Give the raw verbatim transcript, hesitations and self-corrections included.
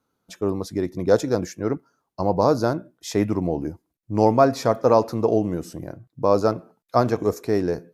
çıkarılması gerektiğini gerçekten düşünüyorum. Ama bazen şey durumu oluyor. Normal şartlar altında olmuyorsun yani. Bazen ancak öfkeyle